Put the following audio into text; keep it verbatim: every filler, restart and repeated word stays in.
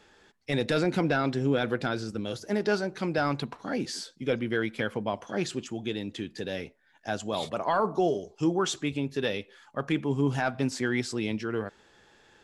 And it doesn't come down to who advertises the most, and it doesn't come down to price. You got to be very careful about price, which we'll get into today as well. But our goal, who we're speaking today, are people who have been seriously injured or